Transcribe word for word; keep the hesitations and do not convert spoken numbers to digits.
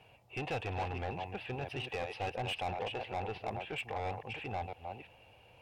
Hinter dem Monument befindet sich derzeit ein Standort des Landesamts für Steuern und Finanzen.